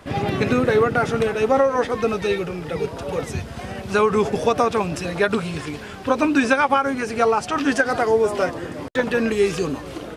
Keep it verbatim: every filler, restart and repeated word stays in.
কিন্তু ড্রাইভারটা আসলে ড্রাইভারের অসাবধানতা এই ঘটনাটা করছে যে কথাটা শুনছে গিয়া ঢুকি গেছে প্রথম দুই জায়গা পার হয়ে গেছে গিয়া লাস্টের দুই জায়গা থাকা অবস্থায় টেন টেন লিয়ে আইছে না